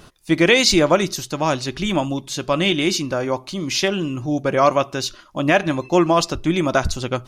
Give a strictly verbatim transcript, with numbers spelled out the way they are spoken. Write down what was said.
Figueresi ja valitsuste vahelise kliimamuutuse paneeli esindaja Joachim Schellenhuberi arvates on järgnevad kolm aastat ülima tähtsusega.